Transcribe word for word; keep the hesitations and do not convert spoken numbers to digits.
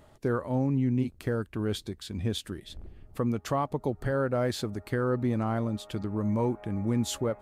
their own unique characteristics and histories. From the tropical paradise of the Caribbean islands to the remote and windswept